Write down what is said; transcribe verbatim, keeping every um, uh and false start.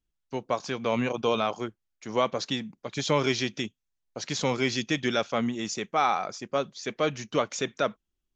pour partir dormir dans la rue, tu vois, parce qu'ils parce qu'ils sont rejetés, parce qu'ils sont rejetés de la famille et c'est pas c'est pas c'est pas du tout acceptable.